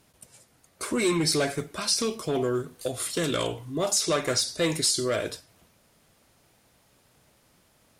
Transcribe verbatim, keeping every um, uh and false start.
Cream is like the pastel color of yellow, much like as pink is to red.